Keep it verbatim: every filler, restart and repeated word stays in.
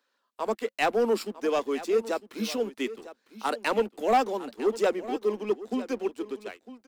আমাকে এমন ওষুধ দেওয়া হয়েছে যা ভীষণ তেতো আর এমন কড়া গন্ধ যে আমি বোতলগুলো খুলতে পর্যন্ত চাই।